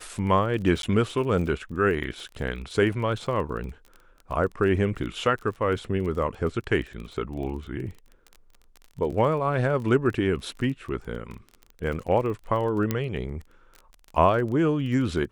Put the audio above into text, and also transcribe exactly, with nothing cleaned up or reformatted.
If my dismissal and disgrace can save my sovereign, I pray him to sacrifice me without hesitation, said Wolsey. But while I have liberty of speech with him, and aught of power remaining, I will use it